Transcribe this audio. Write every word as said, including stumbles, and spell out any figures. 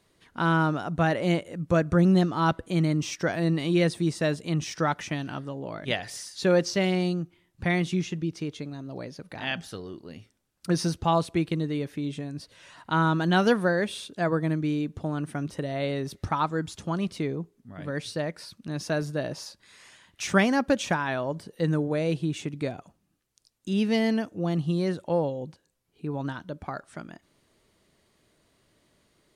Um, but it, but bring them up in instru- and E S V says instruction of the Lord. Yes. So it's saying, parents, you should be teaching them the ways of God. Absolutely. This is Paul speaking to the Ephesians. Um, another verse that we're going to be pulling from today is Proverbs twenty-two, right. verse six. And it says this, train up a child in the way he should go. Even when he is old, he will not depart from it.